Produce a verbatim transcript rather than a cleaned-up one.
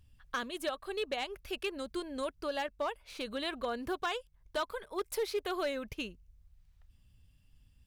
আমি যখনই ব্যাঙ্ক থেকে নতুন নোট তোলার পর সেগুলোর গন্ধ পাই, তখন উচ্ছ্বসিত হয়ে উঠি।